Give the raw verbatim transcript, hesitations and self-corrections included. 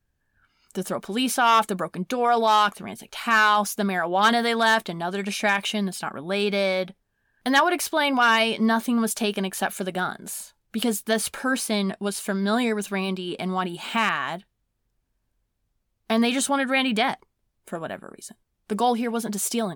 To throw police off, the broken door lock, the ransacked house, the marijuana they left, another distraction that's not related. And that would explain why nothing was taken except for the guns. Because this person was familiar with Randy and what he had, and they just wanted Randy dead, for whatever reason. The goal here wasn't to steal